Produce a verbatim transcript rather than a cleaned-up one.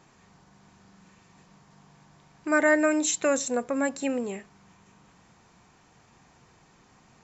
морально уничтожена помоги мне